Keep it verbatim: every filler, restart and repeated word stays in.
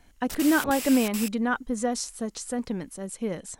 I could not like a man who did not possess such sentiments as his.